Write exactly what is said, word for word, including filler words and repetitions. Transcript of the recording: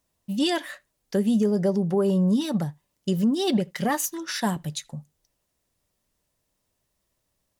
вверх, то видела голубое небо и в небе красную шапочку.